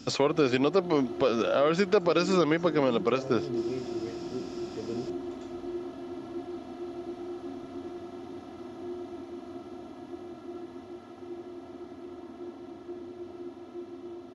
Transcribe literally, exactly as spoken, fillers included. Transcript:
Suerte, si no te... A ver si te pareces a mí para que me lo prestes.